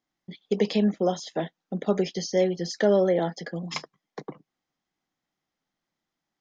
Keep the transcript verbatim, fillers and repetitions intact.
He became a philosopher and published a series of scholarly articles.